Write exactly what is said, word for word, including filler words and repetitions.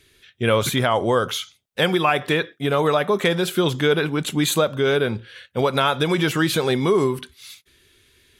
you know, see how it works. And we liked it. You know, we're like, okay, this feels good. It's, we slept good and, and whatnot. Then we just recently moved.